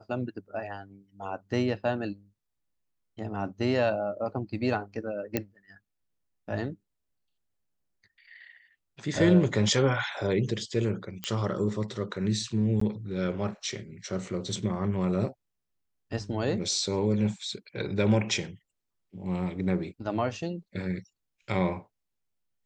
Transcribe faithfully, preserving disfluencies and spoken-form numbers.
افلام بتبقى يعني معديه، فاهم ال- يعني معديه رقم كبير عن كده جدا يعني، فاهم. في فيلم آه كان شبه انترستيلر، كان شهر قوي فترة، كان اسمه ذا مارتشن، مش عارف لو تسمع عنه ولا لا. اسمه ايه؟ بس هو نفس ذا مارتشن، هو أجنبي. ذا مارشن. اه. آه.